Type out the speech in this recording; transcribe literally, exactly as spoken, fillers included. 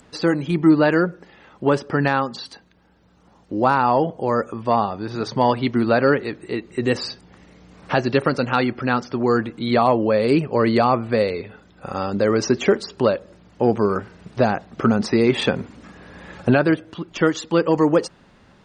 certain Hebrew letter was pronounced wow or vav. This is a small Hebrew letter. It, it, it this has a difference on how you pronounce the word Yahweh or Yahweh. Uh, there was a church split over that pronunciation. Another pl- church split over which